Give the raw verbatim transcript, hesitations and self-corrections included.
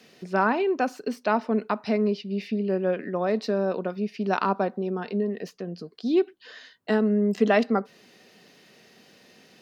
sein. Das ist davon abhängig, wie viele Leute oder wie viele ArbeitnehmerInnen es denn so gibt. Ähm, vielleicht mal